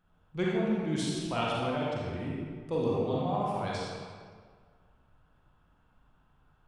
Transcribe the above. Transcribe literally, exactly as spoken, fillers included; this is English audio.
Big one induces plasmoid activity, the little one modifies it.